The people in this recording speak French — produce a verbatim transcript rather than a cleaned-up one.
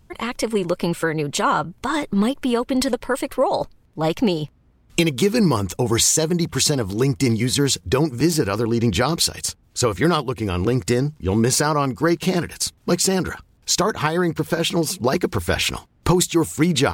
actively looking for a new job, but might be open to the perfect role, like me. In a given month, over seventy percent of LinkedIn users don't visit other leading job sites. So if you're not looking on LinkedIn, you'll miss out on great candidates like Sandra. Start hiring professionals like a professional. Post your free job